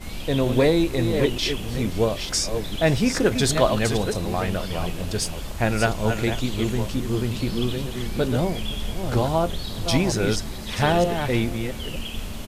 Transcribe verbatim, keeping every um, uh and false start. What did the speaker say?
in a way in which he works. And he could have just gotten everyone to line up, right, and just handed out, okay, keep moving, keep moving, keep moving. But no, God, Jesus, had a